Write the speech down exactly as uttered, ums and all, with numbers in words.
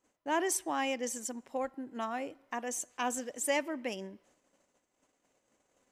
That is why it is as important now as it has ever been